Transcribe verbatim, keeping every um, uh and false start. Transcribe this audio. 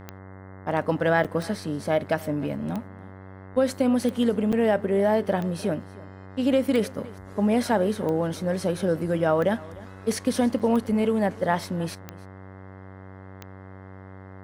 para comprobar cosas y saber qué hacen bien, ¿no? Pues tenemos aquí lo primero de la prioridad de transmisión. ¿Qué quiere decir esto? Como ya sabéis, o bueno, si no lo sabéis, se lo digo yo ahora, es que solamente podemos tener una transmisión